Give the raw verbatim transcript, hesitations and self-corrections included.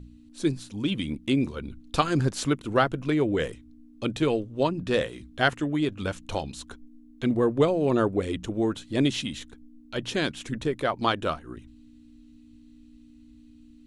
Since leaving England, time had slipped rapidly away, until one day after we had left Tomsk and were well on our way towards Yeniseysk, I chanced to take out my diary.